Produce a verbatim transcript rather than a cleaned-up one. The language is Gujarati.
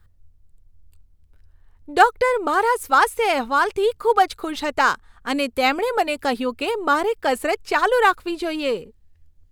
ડૉક્ટર મારા સ્વાસ્થ્ય અહેવાલથી ખૂબ જ ખુશ હતા અને તેમણે મને કહ્યું કે મારે કસરત ચાલુ રાખવી જોઈએ.